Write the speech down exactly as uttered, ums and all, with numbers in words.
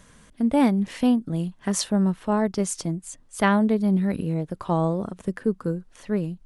And then, faintly, as from a far distance, sounded in her ear the call of the cuckoo. Three.